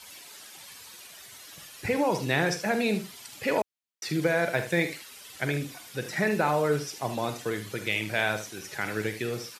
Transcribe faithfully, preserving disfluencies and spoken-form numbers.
Paywall's nasty. I mean, paywall too bad. I think, I mean, the ten dollars a month for the Game Pass is kind of ridiculous.